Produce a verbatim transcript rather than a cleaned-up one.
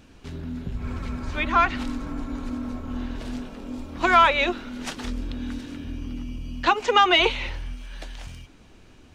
Sweetheart? Where are you? Come to Mummy.